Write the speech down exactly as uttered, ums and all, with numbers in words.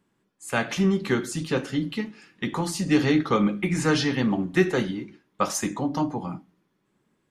Sa clinique psychiatrique est considérée comme exagérément détaillée par ses contemporains.